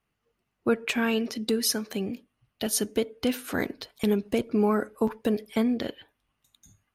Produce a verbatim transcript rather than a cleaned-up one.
We're trying to do something that's a bit different and a bit more open-ended.